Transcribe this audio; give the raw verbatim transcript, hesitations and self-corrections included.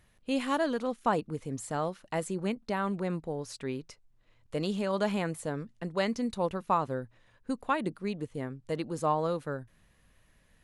He had a little fight with himself as he went down Wimpole Street. Then he hailed a hansom and went and told her father, who quite agreed with him that it was all over.